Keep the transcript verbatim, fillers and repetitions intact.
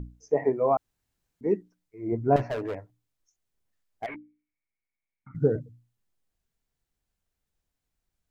السحر اللي هو البيت يجيب لها شغال.